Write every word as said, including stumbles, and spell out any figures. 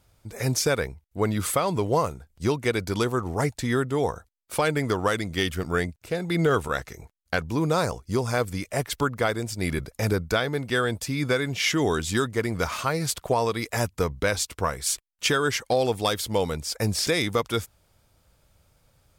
and setting. When you've found the one, you'll get it delivered right to your door. Finding the right engagement ring can be nerve-wracking. At Blue Nile, you'll have the expert guidance needed and a diamond guarantee that ensures you're getting the highest quality at the best price. Cherish all of life's moments and save up to... Th-